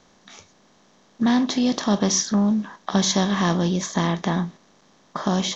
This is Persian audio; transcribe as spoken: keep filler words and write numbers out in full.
من توی تابستون عاشق هوای سردم. کاش